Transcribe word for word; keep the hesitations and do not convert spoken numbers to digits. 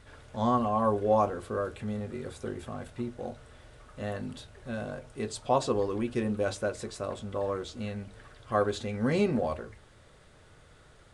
on our water for our community of thirty-five people. And uh, it's possible that we could invest that six thousand dollars in harvesting rainwater